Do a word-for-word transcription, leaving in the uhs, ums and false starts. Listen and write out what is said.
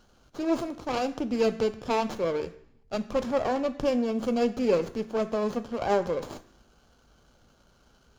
She was inclined to be a bit contrary, and put her own opinions and ideas before those of her elders.